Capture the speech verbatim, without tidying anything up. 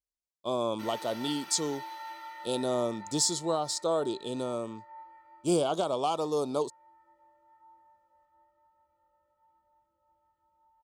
um, like I need to. And um, this is where I started. And um, yeah, I got a lot of little notes.